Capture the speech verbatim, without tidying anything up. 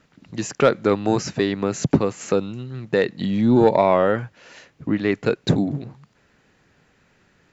describe the most famous person that you are related to